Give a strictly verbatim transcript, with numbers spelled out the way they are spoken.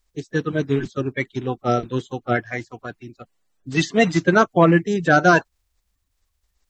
इससे तुम्हें डेढ़ सौ रुपए किलो का, दो सौ का, ढाई सौ का, तीन सौ, जिसमें जितना क्वालिटी ज्यादा